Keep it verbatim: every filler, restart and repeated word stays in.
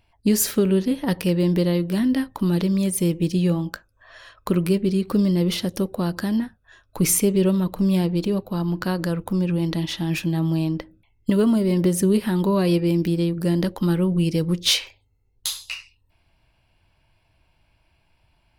Yusufu Lule akebembera Uganda kumara emyezi ebiri yonka kuruga ebiri ikumi na bishatu okwakana kwisa ebiro makumi abiri okwa mukaaga rukumi rwenda nshanju na mwenda. Niwe mwebembezi w'ihanga owayebembire Uganda kumara obwire bukye.